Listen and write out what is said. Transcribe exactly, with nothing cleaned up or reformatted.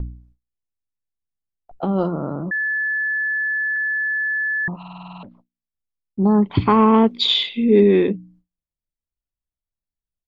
呃，那他去